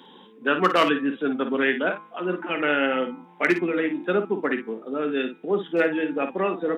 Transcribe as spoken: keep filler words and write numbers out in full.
dermatologist என்ற முறையில் அதற்கான படிப்புகளையும் சிறப்பு படிப்பு, அதாவது போஸ்ட் கிராஜுவேட்டுக்கு அப்புறம் சிறப்பு